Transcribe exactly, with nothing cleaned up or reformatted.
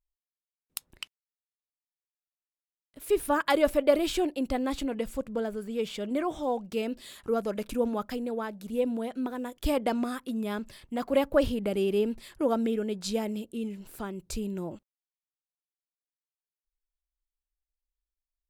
FIFA ario Federation International de Football Association ni ruhonge rwathondekirwo mwaka-ini wa ngiri ĩmwe magana kenda ma inya na kuria kwa ihinda riri rugamirwo ni Gianni Infantino.